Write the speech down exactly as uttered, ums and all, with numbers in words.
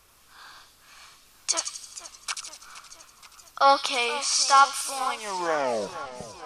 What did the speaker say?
Okay, stop fooling around.